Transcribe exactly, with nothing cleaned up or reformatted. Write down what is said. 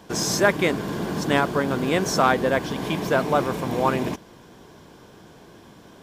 The second snap ring on the inside that actually keeps that lever from wanting to